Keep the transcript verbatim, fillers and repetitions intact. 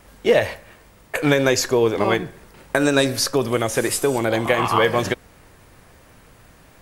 Yeah. And then they scored, and oh. I went, and then they scored when I said it's still one of them games where everyone's going